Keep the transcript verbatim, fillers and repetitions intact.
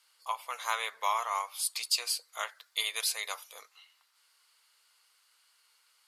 often have a bar of stitches at either side of them.